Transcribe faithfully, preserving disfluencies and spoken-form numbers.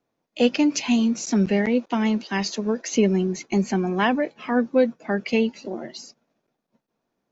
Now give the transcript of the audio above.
It contains some very fine plasterwork ceilings and some elaborate hardwood parquet floors.